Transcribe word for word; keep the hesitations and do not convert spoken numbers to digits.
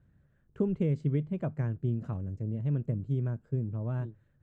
ทุ่มเทชีวิตให้กับการปีนเขาหลังจากนี้ให้มันเต็มที่มากขึ้นเพราะว่า